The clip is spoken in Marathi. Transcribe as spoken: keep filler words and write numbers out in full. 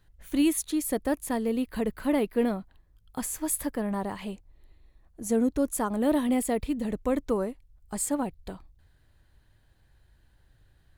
फ्रीजची सतत चाललेली खडखड ऐकणं अस्वस्थ करणारं आहे, जणू तो चांगलं राहण्यासाठी धडपडतोय असं वाटतं.